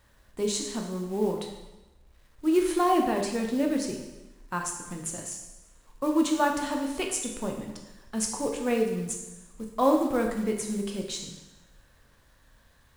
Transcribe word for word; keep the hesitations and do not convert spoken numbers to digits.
They should have a reward. Will you fly about here at liberty? Asked the princess. Or would you like to have a fixed appointment as court ravens with all the broken bits from the kitchen?